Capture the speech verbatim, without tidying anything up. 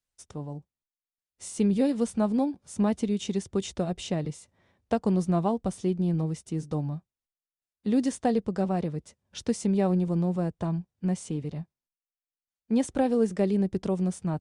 С семьей в основном с матерью через почту общались, так он узнавал последние новости из дома. Люди стали поговаривать, что семья у него новая там, на севере. Не справилась Галина Петровна с